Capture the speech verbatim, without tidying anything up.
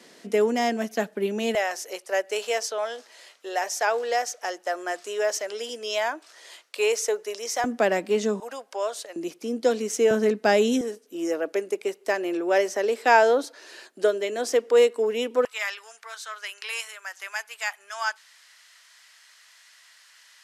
Una de nuestras primeras estrategias son las aulas alternativas en línea, que se utilizan para aquellos grupos en distintos liceos del país y de repente que están en lugares alejados, donde no se puede cubrir porque algún profesor de inglés, de matemática, no ha